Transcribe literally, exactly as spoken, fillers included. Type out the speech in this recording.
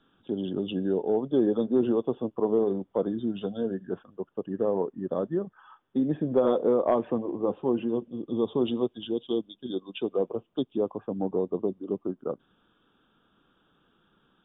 cijeli život živio ovdje. Jedan dio života sam proveo u Parizu i Ženevi gdje sam doktorirao i radio. I mislim da, ali sam za svoj život, za svoj život i život svoje obitelji odlučio odabrati Split, iako sam mogao odabrati bilo koji grad.